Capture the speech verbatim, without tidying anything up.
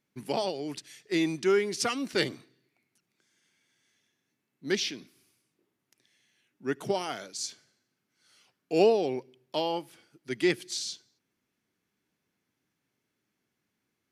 involved in doing something. Mission requires all of the gifts